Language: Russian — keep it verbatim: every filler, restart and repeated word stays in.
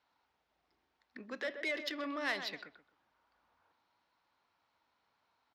гутоперчивый мальчик